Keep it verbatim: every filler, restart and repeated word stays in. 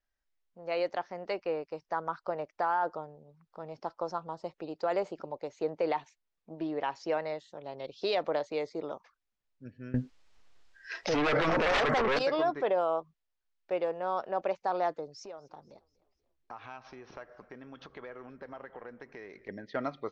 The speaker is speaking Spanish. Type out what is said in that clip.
Y hay otra gente que, que está más conectada con, con estas cosas más espirituales y como que siente las vibraciones o la energía, por así decirlo. Ujú. Que Sí, me como que pregunté, podés porque vos te sentirlo, conté. pero, pero no, no prestarle atención también. Ajá, sí, exacto. Tiene mucho que ver un tema recurrente que, que mencionas, pues